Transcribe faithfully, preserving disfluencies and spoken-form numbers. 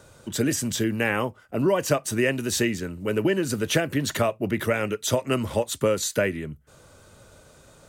to listen to now and right up to the end of the season, when the winners of the Champions Cup will be crowned at Tottenham Hotspur Stadium.